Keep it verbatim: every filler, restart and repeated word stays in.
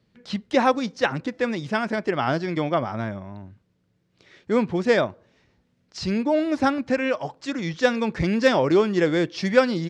깊게 하고 있지 않기 때문에 이상한 생각들이 많아지는 경우가 많아요. 여러분 보세요. 진공 상태를 억지로 유지하는 건 굉장히 어려운 일이에요. 왜? 주변이